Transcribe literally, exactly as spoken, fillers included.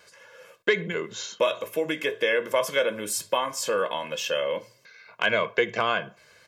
Big news. But before we get there, we've also got a new sponsor on the show. I know, big time.